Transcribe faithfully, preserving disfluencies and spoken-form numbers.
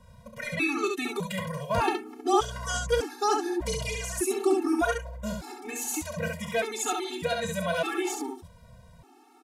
Primero lo tengo que probar. No, no, ¿qué quieres decir comprobar? Necesito practicar mis habilidades de malabarismo.